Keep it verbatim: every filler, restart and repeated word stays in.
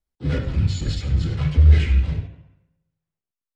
Weapon systems in operation.